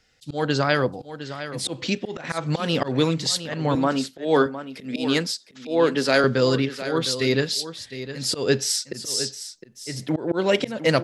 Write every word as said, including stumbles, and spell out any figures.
more desirable. More desirable. And so people that have money are willing to spend more money for convenience, for desirability, for status. And so it's it's it's it's we're like in a, in a